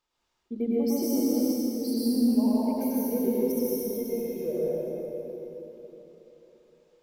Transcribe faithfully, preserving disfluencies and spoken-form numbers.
Il est possible aussi que ce mouvement extrayait les possibilités du joueur.